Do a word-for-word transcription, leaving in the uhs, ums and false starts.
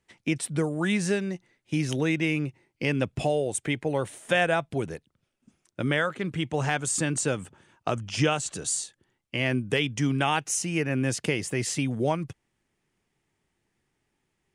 It's the reason he's leading in the polls. People are fed up with it. American people have a sense of, of justice, and they do not see it in this case. They see one